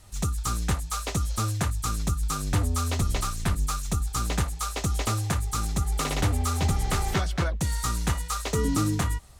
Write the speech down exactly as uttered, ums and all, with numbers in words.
Flashback.